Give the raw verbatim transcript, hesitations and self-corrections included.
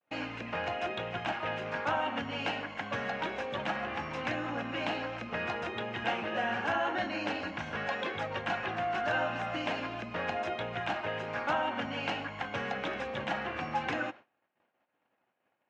Harmony, you and me, make that harmony. Love is deep. Harmony, you.